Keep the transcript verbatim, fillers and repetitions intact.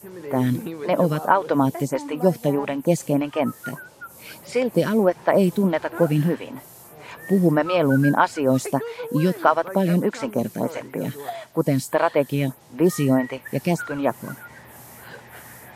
Ne ovat automaattisesti johtajuuden keskeinen kenttä. Silti aluetta ei tunneta kovin hyvin. Puhumme mieluummin asioista, jotka ovat paljon yksinkertaisempia, kuten strategia, visiointi ja käskynjako.